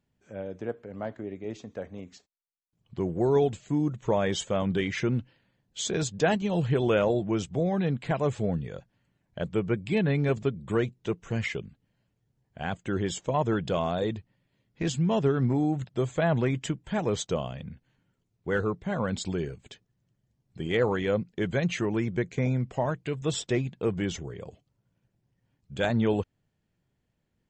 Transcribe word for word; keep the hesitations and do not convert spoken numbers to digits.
uh, drip and micro-irrigation techniques. The World Food Prize Foundation says Daniel Hillel was born in California at the beginning of the Great Depression. After his father died, his mother moved the family to Palestine, where her parents lived. The area eventually became part of the State of Israel. Daniel